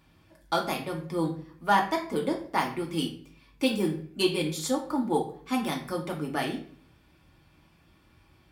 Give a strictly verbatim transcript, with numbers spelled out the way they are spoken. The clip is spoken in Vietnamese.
ở tại nông thôn và tách thửa đất tại đô thị. Thế nhưng, Nghị định số không một trên hai nghìn không trăm mười bảy